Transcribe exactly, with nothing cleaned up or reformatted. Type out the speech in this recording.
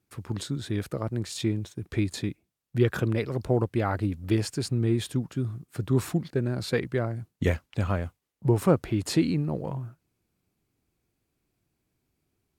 for Politiets Efterretningstjeneste, P E T. Vi har kriminalreporter Bjarke Westesen med i studiet, for du har fulgt den her sag, Bjarke. Ja, det har jeg. Hvorfor er P E T inde over?